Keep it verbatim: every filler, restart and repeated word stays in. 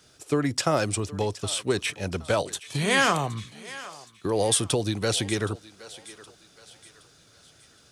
thirty times with both a switch and a belt. Damn. Girl also told the investigator her